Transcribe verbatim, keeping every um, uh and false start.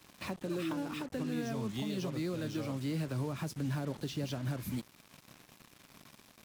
حتى حتى ل جانفي ولا دو جانفي، هذا هو حسب النهار وقتاش يرجع نهار الاثنين.